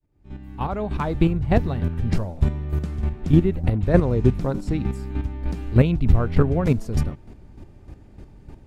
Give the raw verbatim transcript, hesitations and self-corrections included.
auto high beam headlamp control, heated and ventilated front seats, lane departure warning system,